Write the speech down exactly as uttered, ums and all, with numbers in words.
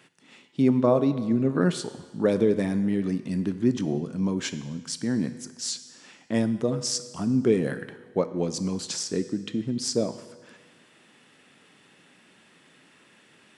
He embodied universal rather than merely individual emotional experiences, and thus unbared what was most sacred to himself.